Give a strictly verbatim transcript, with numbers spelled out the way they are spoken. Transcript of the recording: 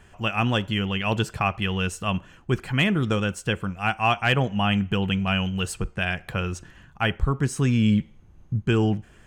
Like, I'm like you, like I'll just copy a list. Um, with Commander though, that's different. I I, I don't mind building my own list with that because I purposely build